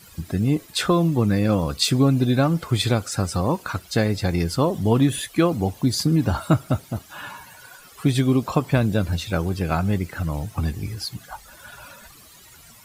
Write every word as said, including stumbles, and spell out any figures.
그랬더니 처음 보네요. 직원들이랑 도시락 사서 각자의 자리에서 머리 숙여 먹고 있습니다. 후식으로 커피 한잔 하시라고 제가 아메리카노 보내드리겠습니다.